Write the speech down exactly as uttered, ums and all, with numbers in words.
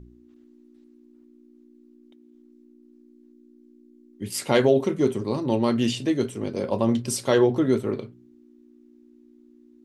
Skywalker götürdü lan. Normal bir işi de götürmedi. Adam gitti Skywalker götürdü.